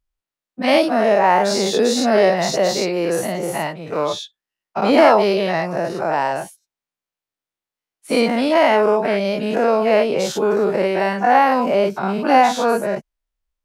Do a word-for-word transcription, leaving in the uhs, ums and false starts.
Melyik nagyváros és ősi nagymesterségész Szent Miklós? A videó végén megmutatjuk a választ. Szinte minden európai nép mitológiai és kultúrkörében találunk egy a Mikuláshoz